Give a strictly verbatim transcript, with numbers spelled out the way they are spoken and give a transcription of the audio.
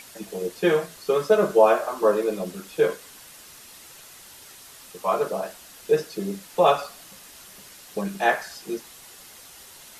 and twenty-two. So instead of y, I'm writing the number two. Divided by this two plus, when x is